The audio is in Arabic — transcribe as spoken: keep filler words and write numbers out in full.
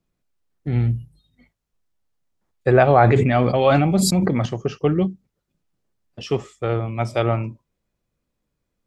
امم. لا هو عاجبني أوي، أو أنا بص ممكن ما أشوفوش كله. أشوف آه، مثلا